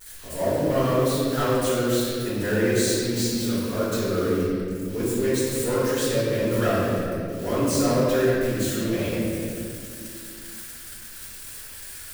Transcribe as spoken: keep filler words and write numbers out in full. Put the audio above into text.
All the bombs and howitzers and various species of artillery with which the fortress had been crowded, one solitary piece remained.